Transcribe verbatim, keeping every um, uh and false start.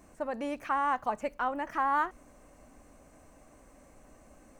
สวัสดีค่ะขอเช็คเอาท์นะคะ